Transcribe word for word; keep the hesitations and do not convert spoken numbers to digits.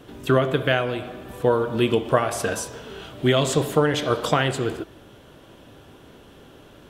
throughout the Valley for legal process. We also furnish our clients with